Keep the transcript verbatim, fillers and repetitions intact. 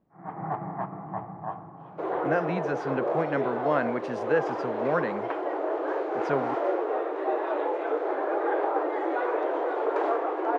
And that leads us into point number one, which is this. It's a warning. It's a